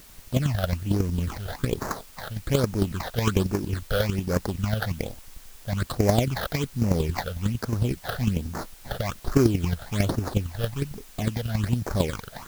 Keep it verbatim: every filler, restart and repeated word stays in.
Then I had a view of my whole face, incredibly distorted that was barely recognizable, and a kaleidoscope noise of incoherent screams shot through with flashes of vivid, agonizing color.